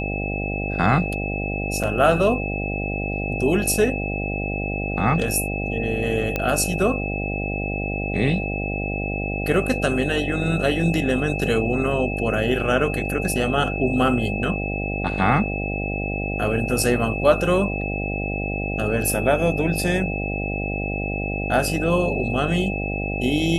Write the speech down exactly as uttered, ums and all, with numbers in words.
Ajá, salado, dulce, ajá, este, ácido. ok. Creo que también hay un, hay un dilema entre uno por ahí raro que creo que se llama umami, ¿no? Ajá. A ver, entonces ahí van cuatro. A ver, salado, dulce, ácido, umami y